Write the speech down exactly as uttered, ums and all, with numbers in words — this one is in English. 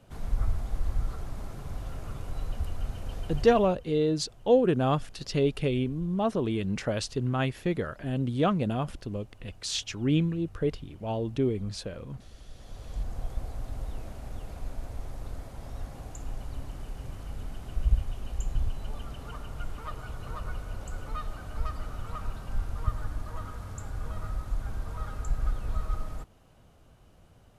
Adela is old enough to take a motherly interest in my figure, and young enough to look extremely pretty while doing so.